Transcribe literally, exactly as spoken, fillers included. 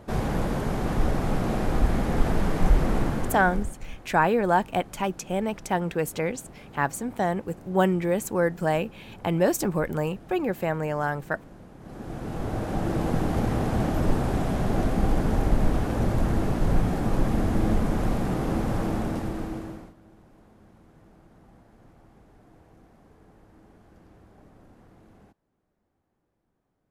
Songs. Try your luck at Titanic tongue twisters, have some fun with wondrous wordplay, and most importantly, bring your family along for